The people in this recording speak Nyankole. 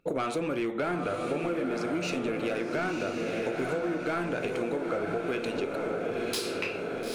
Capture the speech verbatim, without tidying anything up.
kubanza muri Uganda omwebembezi w'ishengyero lya Uganda okwiha Uganda etunga obugabe bw'okwetegeka